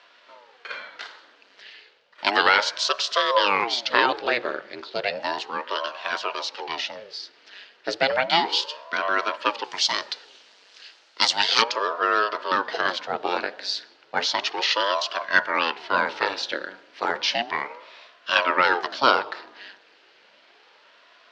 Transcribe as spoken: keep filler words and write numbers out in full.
In the last sixteen years, child labor, including those working in hazardous conditions, has been reduced by more than fifty percent. As we enter a world of low-cost robotics, where such machines can operate far faster, far cheaper, and around the clock,